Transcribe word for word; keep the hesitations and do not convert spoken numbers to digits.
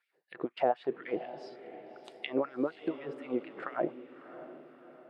like what Cache Super eight has. And one of the most easiest things you can try